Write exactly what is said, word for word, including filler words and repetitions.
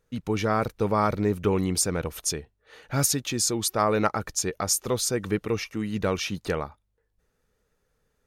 I požár továrny v Dolním Semerovci. Hasiči jsou stále na akci a z trosek vyprošťují další těla.